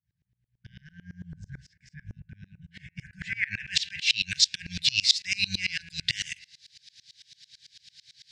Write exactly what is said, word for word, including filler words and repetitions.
Jako že je nebezpečí nastat dítí stejně jako ty.